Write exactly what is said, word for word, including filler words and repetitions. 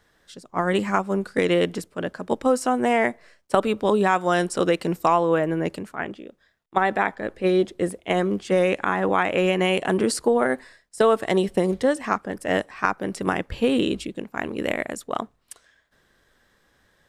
Just already have one created. Just put a couple posts on there. Tell people you have one so they can follow it and then they can find you. My backup page is M J I Y A N A underscore. So if anything does happen to happen to my page, you can find me there as well.